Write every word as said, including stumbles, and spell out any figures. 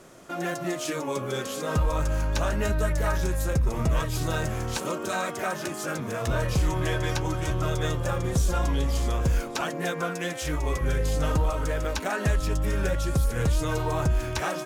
Нет ничего вечного, планета кажется конечной, что-то окажется мелочью, в небе будет моментами солнечно. Под небом ничего вечного, время калечит и лечит встречного.